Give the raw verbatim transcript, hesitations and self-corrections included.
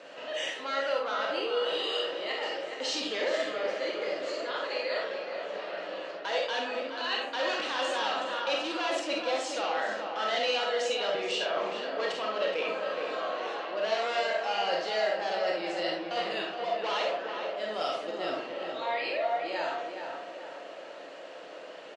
Margot Robbie? Yes. Is she here? She's nominated. I, I'm, I would pass out. If you guys could guest star on any other C W show, which one would it be? Whatever uh, Jared Padalecki's in. Oh, him. Why? In love with him. Are you? Yeah.